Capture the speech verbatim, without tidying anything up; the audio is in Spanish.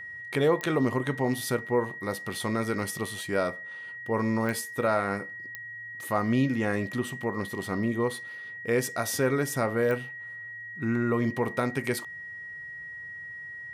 creo que lo mejor que podemos hacer por las personas de nuestra sociedad, por nuestra familia, incluso por nuestros amigos, es hacerles saber lo importante que es